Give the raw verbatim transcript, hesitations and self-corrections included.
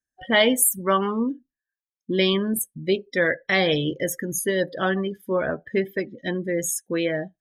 Place wrong lens vector A is conserved only for a perfect inverse square.